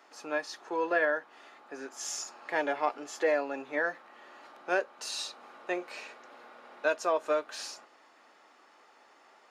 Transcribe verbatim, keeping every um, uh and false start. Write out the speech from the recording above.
some nice cool air, because it's kind of hot and stale in here. But I think that's all, folks.